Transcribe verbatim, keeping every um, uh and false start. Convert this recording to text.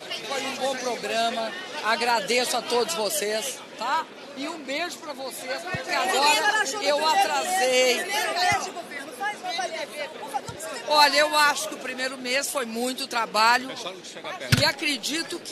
Foi um bom programa, agradeço a todos vocês, tá? E um beijo pra vocês, porque agora eu atrasei. Olha, eu acho que o primeiro mês foi muito trabalho e acredito que